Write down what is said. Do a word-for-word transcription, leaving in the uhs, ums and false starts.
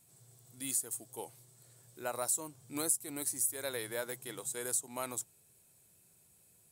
Dice Foucault, la razón no es que no existiera la idea de que los seres humanos